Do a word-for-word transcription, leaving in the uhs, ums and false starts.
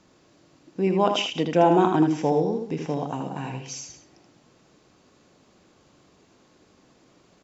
We watch the drama unfold before our eyes.